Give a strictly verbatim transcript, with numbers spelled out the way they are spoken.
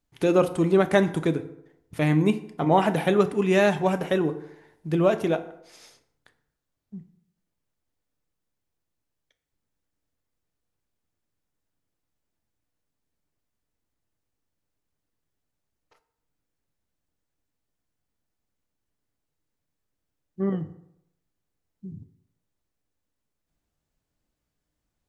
تقدر تقول لي مكانته كده، فاهمني؟ اما واحده حلوه تقول ياه واحده حلوه، دلوقتي لا. مم.